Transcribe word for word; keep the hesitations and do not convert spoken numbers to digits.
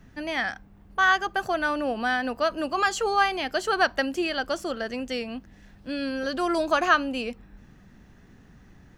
นั่นเนี่ยป้าก็เป็นคนเอาหนูมาหนูก็หนูก็มาช่วยเนี่ยก็ช่วยแบบเต็มที่แล้วก็สุดแล้วจริงๆอืมแล้วดูลุงเขาทำดิ